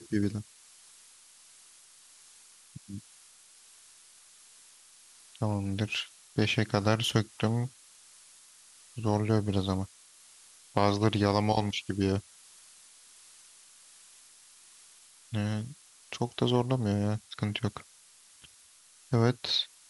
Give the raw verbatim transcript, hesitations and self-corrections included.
Birbirinden. Tamamdır. Beşe kadar söktüm. Zorluyor biraz ama. Bazıları yalama olmuş gibi ya. Ee, Çok da zorlamıyor ya. Sıkıntı yok. Evet.